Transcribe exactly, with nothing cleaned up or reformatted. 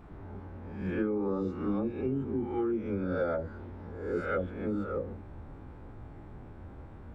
There was nothing to worry about except himself.